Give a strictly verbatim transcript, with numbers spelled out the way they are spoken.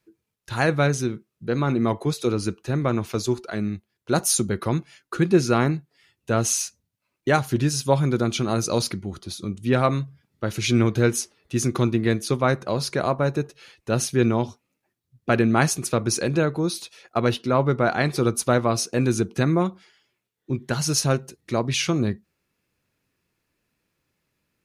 teilweise, wenn man im August oder September noch versucht, einen Platz zu bekommen, könnte sein, dass ja für dieses Wochenende dann schon alles ausgebucht ist. Und wir haben bei verschiedenen Hotels diesen Kontingent so weit ausgearbeitet, dass wir noch bei den meisten zwar bis Ende August, aber ich glaube, bei eins oder zwei war es Ende September. Und das ist halt, glaube ich, schon eine